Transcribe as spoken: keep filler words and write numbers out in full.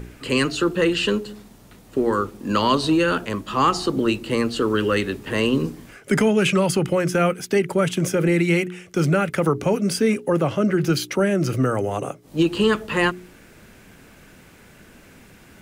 cancer patient for nausea and possibly cancer-related pain. The coalition also points out State Question seven eighty-eight does not cover potency or the hundreds of strands of marijuana. You can't pass